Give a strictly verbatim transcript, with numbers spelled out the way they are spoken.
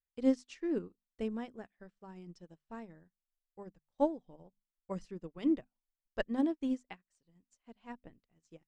It is true they might let her fly into the fire, or the coal hole, or through the window, but none of these accidents had happened as yet.